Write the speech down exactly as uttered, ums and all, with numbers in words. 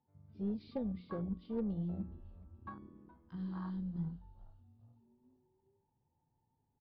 及圣神之名，阿们。